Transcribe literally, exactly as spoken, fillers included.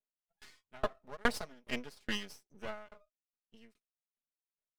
Now, what are some industries that you've